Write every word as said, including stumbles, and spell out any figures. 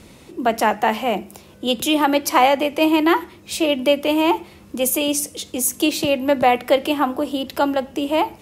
बचाता है। ये ट्री हमें छाया देते हैं ना, शेड देते हैं, जिससे इस इसकी शेड में बैठ करके हमको हीट कम लगती है।